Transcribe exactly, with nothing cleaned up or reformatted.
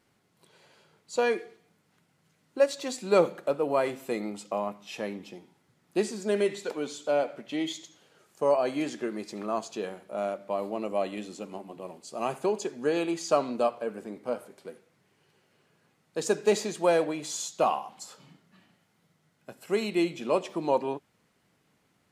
So let's just look at the way things are changing. This is an image that was uh, produced for our user group meeting last year uh, by one of our users at Mott MacDonald's, and I thought it really summed up everything perfectly. They said this is where we start. A three D geological model